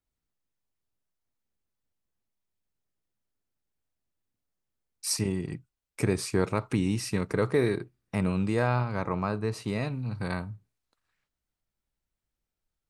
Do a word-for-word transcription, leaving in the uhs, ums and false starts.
Sí, creció rapidísimo. Creo que en un día agarró más de cien. O sea,